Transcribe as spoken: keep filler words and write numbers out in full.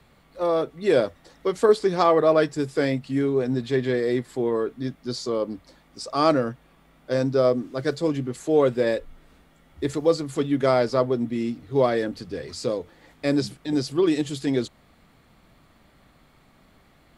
Uh, yeah, but firstly, Howard, I'd like to thank you and the J J A for this um, this honor. And um, like I told you before, that if it wasn't for you guys, I wouldn't be who I am today. So, and this and it's really interesting as